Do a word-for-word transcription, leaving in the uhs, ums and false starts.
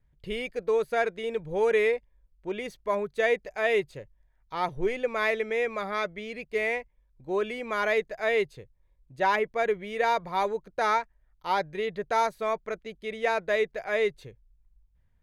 ठीक दोसर दिन भोरे पुलिस पहुँचैत अछि आ हुलिमालिमे महावीरकेँ गोली मारैत अछि, जाहिपर वीरा भावुकता आ दृढ़ता सँ प्रतिक्रिया दैत अछि।